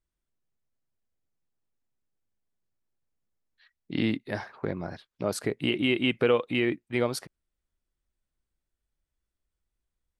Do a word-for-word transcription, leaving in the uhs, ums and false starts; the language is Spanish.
Y, ah, jue madre. No, es que, y, y, y, pero, y digamos que